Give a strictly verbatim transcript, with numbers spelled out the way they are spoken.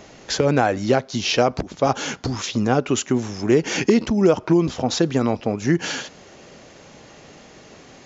Alia, Kisha, Poufa, Poufina, tout ce que vous voulez, et tous leurs clones français bien entendu.